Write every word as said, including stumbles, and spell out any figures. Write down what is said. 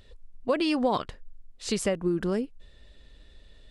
"What do you want?" she said rudely.